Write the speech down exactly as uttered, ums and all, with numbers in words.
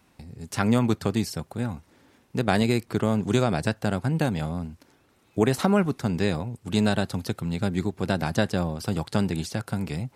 작년부터도 있었고요. 근데 만약에 그런 우려가 맞았다라고 한다면 올해 삼월부터인데요. 우리나라 정책 금리가 미국보다 낮아져서 역전되기 시작한 게